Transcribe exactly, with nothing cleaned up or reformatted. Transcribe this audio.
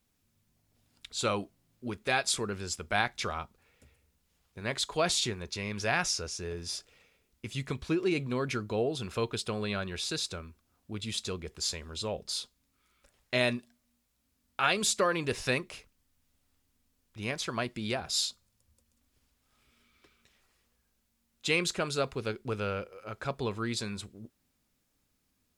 So with that sort of as the backdrop, the next question that James asks us is, if you completely ignored your goals and focused only on your system, would you still get the same results? And I'm starting to think the answer might be yes. James comes up with a with a, a couple of reasons